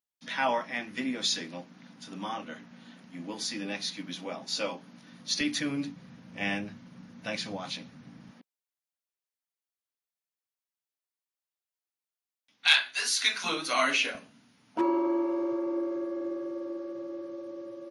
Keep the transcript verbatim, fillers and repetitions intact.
power and video signal to the monitor, you will see the Nextcube as well. So stay tuned, and thanks for watching. And this concludes our show.